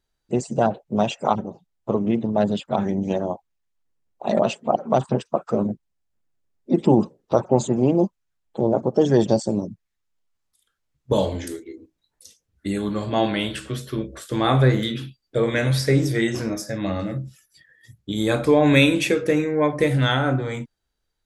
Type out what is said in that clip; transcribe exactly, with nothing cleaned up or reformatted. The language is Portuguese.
densidade, mais carga, progride mais as cargas em geral. Aí eu acho ba- bastante bacana. E tu, tá conseguindo treinar quantas vezes na semana? Bom, Júlio, eu normalmente costu- costumava ir pelo menos seis vezes na semana e atualmente eu tenho alternado